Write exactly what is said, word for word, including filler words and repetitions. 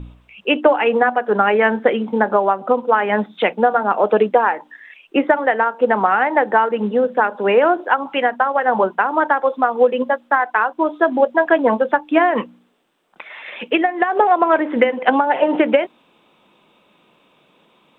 Ito ay napatunayan sa isinagawang compliance check ng mga otoridad. Isang lalaki naman na galing New South Wales ang pinatawa ng multa matapos mahuling nagtatago sa boot ng kanyang sasakyan. Ilan lamang ang mga resident ang mga insidente